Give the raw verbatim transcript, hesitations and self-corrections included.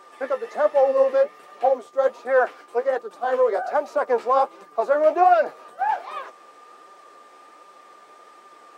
Pick up the tempo a little bit. Home stretch here. Looking at the timer. We got ten seconds left. How's everyone doing?